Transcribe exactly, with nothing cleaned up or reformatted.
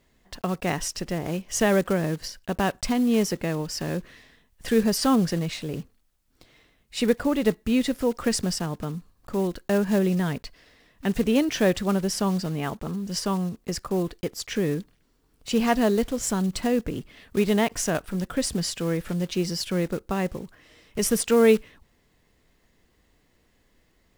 Our guest today, Sarah Groves, about ten years ago or so, through her songs initially. She recorded a beautiful Christmas album called Oh Holy Night, and for the intro to one of the songs on the album, the song is called It's True, she had her little son Toby read an excerpt from the Christmas story from the Jesus Storybook Bible. It's the story